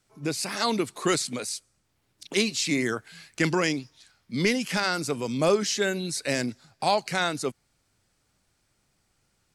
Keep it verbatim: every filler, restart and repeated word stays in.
The sound of Christmas each year can bring many kinds of emotions and all kinds of